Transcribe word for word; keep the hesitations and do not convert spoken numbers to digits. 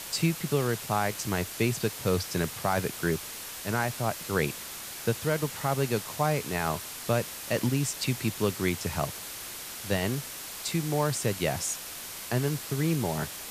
Two people replied to my Facebook post in a private group, and I thought, great. The thread will probably go quiet now, but at least two people agreed to help. Then, two more said yes, and then three more,